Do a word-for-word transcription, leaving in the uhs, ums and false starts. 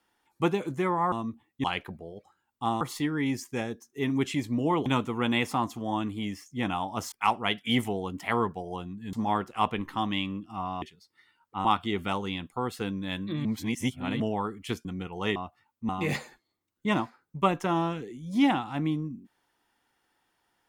But there there are um, likable uh, series that in which he's more, you know, the Renaissance one. He's, you know, a, outright evil and terrible and, and smart, up and coming, uh, uh, Machiavellian person, and mm-hmm. he's more just in the Middle Ages. Uh, yeah. You know, but uh, yeah, I mean,